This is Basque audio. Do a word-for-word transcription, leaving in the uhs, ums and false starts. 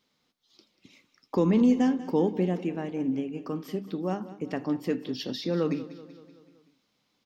Komeni da kooperatibaren lege kontzeptua eta kontzeptu soziologikoa aztertzea.